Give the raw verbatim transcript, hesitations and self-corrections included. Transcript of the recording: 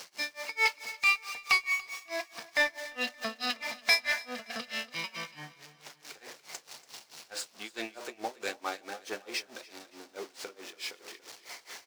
That's using nothing more than my imagination and the notes that I just showed you.